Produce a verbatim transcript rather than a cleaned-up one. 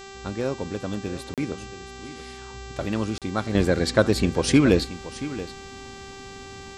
han quedado completamente destruidos. También hemos visto imágenes de rescates imposibles, imposibles.